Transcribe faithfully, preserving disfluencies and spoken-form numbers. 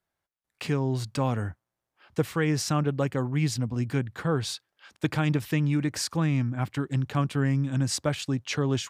Kills daughter. The phrase sounded like a reasonably good curse, the kind of thing you'd exclaim after encountering an especially churlish